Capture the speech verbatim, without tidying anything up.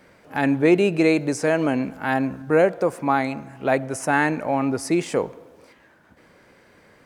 and very great discernment and breadth of mind like the sand on the seashore.